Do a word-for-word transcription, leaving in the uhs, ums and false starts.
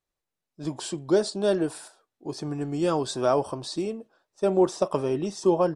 Deg useggas n alef u tmenmiya u sebɛa u xemsin, tamurt taqbaylit tuɣal-d